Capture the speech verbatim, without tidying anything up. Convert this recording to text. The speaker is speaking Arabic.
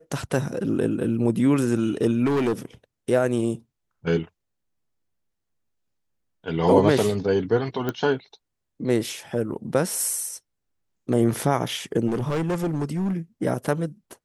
تحتها الموديولز اللو ليفل. يعني ايه؟ حلو. اللي هو هو ماشي، مثلا زي البيرنت والتشايلد. ماشي حلو، بس ما ينفعش ان الهاي ليفل موديول يعتمد